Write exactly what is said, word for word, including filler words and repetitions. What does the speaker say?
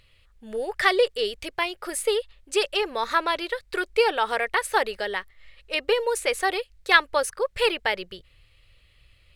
ମୁଁ ଖାଲି ଏଇଥିପାଇଁ ଖୁସି ଯେ ଏ ମହାମାରୀର ତୃତୀୟ ଲହରଟା ସରିଗଲା । ଏବେ ମୁଁ ଶେଷରେ କ୍ୟାମ୍ପସକୁ ଫେରିପାରିବି ।